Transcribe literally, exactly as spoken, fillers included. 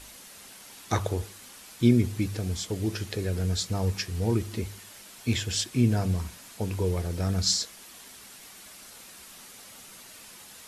Ako i mi pitamo svog učitelja da nas nauči moliti, Isus i nama odgovara danas: